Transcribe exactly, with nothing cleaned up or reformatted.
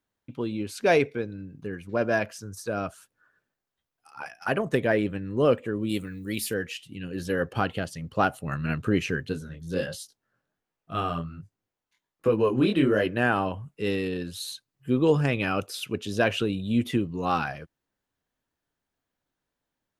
people use Skype and there's WebEx and stuff. I, I don't think I even looked or we even researched, you know, is there a podcasting platform? And I'm pretty sure it doesn't exist. Um, but what we do right now is Google Hangouts, which is actually YouTube Live.